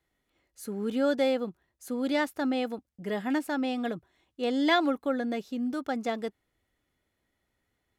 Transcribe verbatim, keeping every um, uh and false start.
സൂര്യോദയവും സൂര്യാസ്തമയവും ഗ്രഹണ സമയങ്ങളും എല്ലാം ഉൾക്കൊള്ളുന്ന ഹിന്ദു പഞ്ചാംഗ